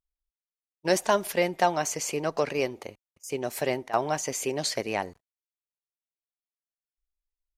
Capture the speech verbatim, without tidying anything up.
No están frente a un asesino corriente, sino frente a un asesino serial.